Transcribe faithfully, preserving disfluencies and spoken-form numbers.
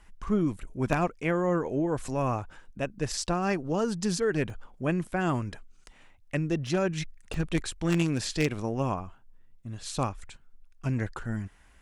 proved without error or flaw that the sty was deserted when found, and the judge kept explaining the state of the law in a soft undercurrent.